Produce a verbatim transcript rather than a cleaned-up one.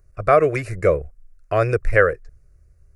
About a week ago, on the Parrot.